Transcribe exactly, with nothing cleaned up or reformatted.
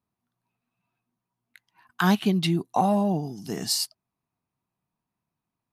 I can do all this